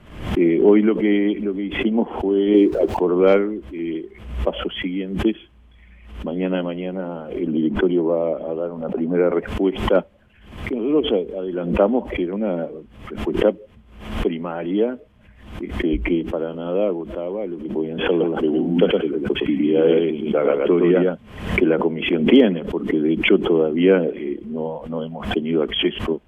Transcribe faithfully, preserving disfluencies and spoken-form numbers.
Eh, hoy lo que lo que hicimos fue acordar eh, pasos siguientes. Mañana de mañana el directorio va a dar una primera respuesta que nosotros adelantamos que era una respuesta primaria, este, que para nada agotaba lo que podían ser las preguntas de las posibilidades indagatorias que la comisión tiene, porque de hecho todavía eh, no, no hemos tenido acceso